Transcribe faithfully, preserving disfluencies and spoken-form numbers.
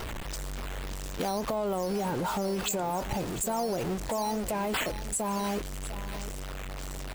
有個老人去咗坪洲永光街食齋